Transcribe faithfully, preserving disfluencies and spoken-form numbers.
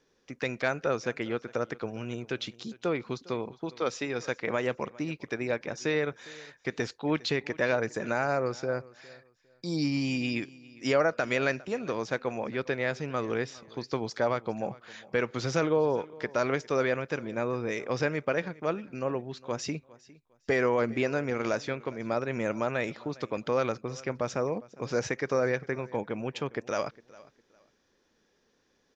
ti te encanta, o sea, que yo te trate como un niñito chiquito y justo, justo así, o sea, que vaya por ti, que te diga qué hacer, que te escuche, que te haga de cenar, o sea, y, y ahora también la entiendo, o sea, como yo tenía esa inmadurez, justo buscaba como, pero pues es algo que tal vez todavía no he terminado de, o sea, en mi pareja actual no lo busco así, pero en viendo en mi relación con mi madre y mi hermana y justo con todas las cosas que han pasado, o sea, sé que todavía tengo como que mucho que trabajar.